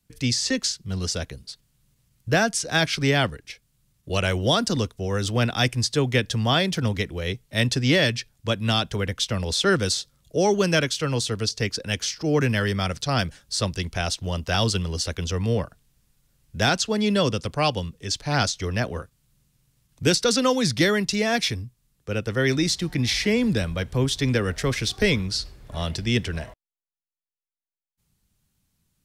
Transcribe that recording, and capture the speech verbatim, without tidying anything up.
fifty-six milliseconds. That's actually average. What I want to look for is when I can still get to my internal gateway and to the edge, but not to an external service, or when that external service takes an extraordinary amount of time, something past one thousand milliseconds or more. That's when you know that the problem is past your network. This doesn't always guarantee action, but at the very least you can shame them by posting their atrocious pings onto the internet.